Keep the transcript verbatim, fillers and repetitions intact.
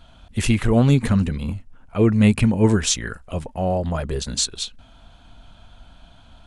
If he could only come to me, I would make him overseer of all my businesses.